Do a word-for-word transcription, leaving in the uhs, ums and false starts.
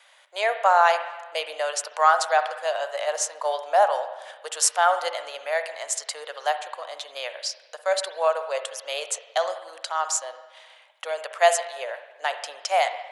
Nearby may be noticed a bronze replica of the Edison Gold Medal, which was founded in the American Institute of Electrical Engineers, the first award of which was made to Elihu Thomson during the present year, nineteen ten.